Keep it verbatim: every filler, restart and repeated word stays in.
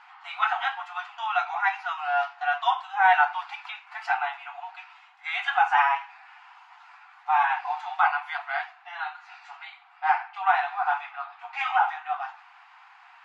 Thì quan trọng nhất của chúng chúng tôi là có hai giường là, là tốt. Thứ hai là tôi thích cái khách sạn này vì nó có một cái ghế rất là dài và có chỗ bàn làm việc đấy. Đây là sự chuẩn bị. À, chỗ này là các bạn làm việc được, chỗ kia cũng làm việc được à.